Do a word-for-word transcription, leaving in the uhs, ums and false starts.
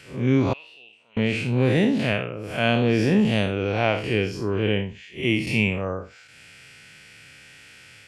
and that is range eighteen or